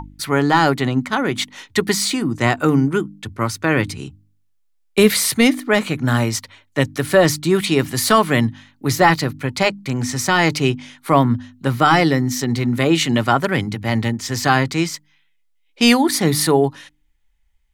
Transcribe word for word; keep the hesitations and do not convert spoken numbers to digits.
were allowed and encouraged to pursue their own route to prosperity. If Smith recognized that the first duty of the sovereign was that of protecting society from the violence and invasion of other independent societies, he also saw